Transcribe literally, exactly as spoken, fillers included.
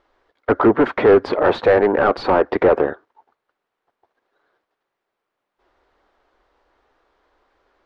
A group of kids are standing outside together.